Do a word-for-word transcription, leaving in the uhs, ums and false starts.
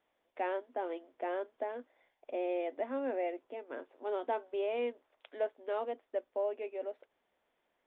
encanta, me encanta. Eh, déjame ver qué más. Bueno, también los nuggets de pollo yo los